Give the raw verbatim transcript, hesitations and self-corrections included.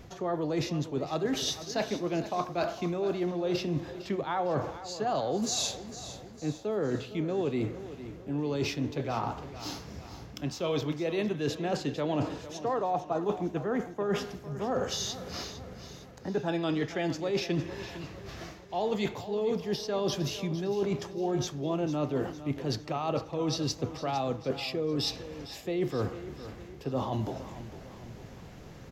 to our relations with others. Second, we're going to talk about humility in relation to ourselves. And third, humility in relation to God. And so as we get into this message, I want to start off by looking at the very first verse. And depending on your translation, all of you clothe yourselves with humility towards one another, because God opposes the proud but shows favor to the humble.